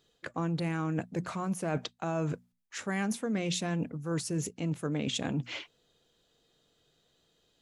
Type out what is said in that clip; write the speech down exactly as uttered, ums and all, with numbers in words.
on down the concept of transformation versus information.